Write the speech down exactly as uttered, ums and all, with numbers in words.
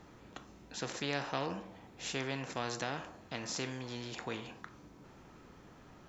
Sophia Hull Shirin Fozdar and SIM Yi Hui